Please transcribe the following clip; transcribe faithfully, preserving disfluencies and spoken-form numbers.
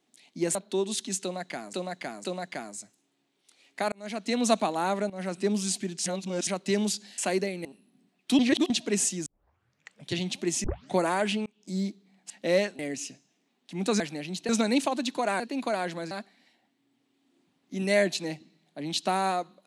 e a todos que estão na casa, estão na casa, estão na casa. Cara, nós já temos a palavra, nós já temos o Espírito Santo, nós já temos saída da inércia. Tudo que a gente precisa, que a gente precisa de coragem e é inércia. Que muitas vezes, né, a gente tem, não é nem falta de coragem, tem coragem, mas é inerte, né? A gente está